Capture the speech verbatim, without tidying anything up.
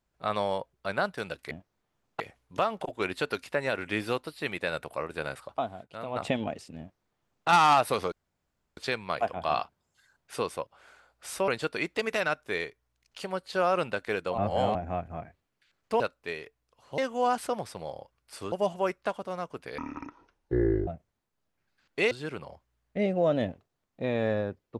あの、あれなんて言うんだっけ？バンコクよりちょっと北にあるリゾート地みたいなところあるじゃないですか。はいはい。なんだ。北はチェンマイですね。ああ、そうそう。チェンマイはいはいはい。とか、そうそう。ソウルにちょっと行ってみたいなって気持ちはあるんだけれども、はいはいはいはい。どうやって、英語はそもそも通ほぼほぼ行ったことなくて、はい。え、通じるの？英語はね、えーっと、